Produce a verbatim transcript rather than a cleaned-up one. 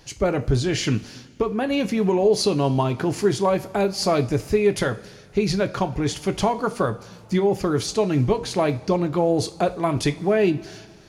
much better position. But many of you will also know Michael for his life outside the theatre. He's an accomplished photographer, the author of stunning books like Donegal's Atlantic Way.